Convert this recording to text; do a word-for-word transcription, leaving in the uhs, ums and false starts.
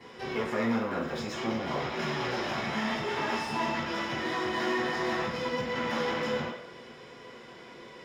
F M noranta-sis punt nou.